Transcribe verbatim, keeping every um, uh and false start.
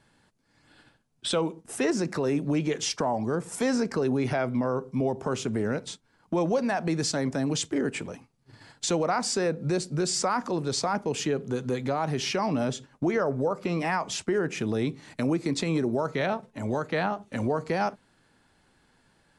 So physically, we get stronger. Physically, we have more, more perseverance. Well, wouldn't that be the same thing with spiritually? So what I said, this, this cycle of discipleship that, that God has shown us, we are working out spiritually, and we continue to work out and work out and work out.